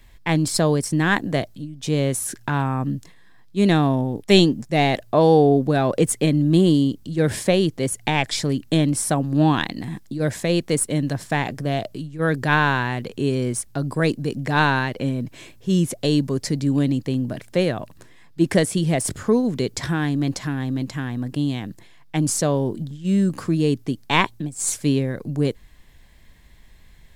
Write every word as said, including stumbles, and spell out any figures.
And so it's not that you just, um, you know, think that, oh, well, it's in me. Your faith is actually in someone. Your faith is in the fact that your God is a great big God and he's able to do anything but fail because he has proved it time and time and time again. And so you create the atmosphere with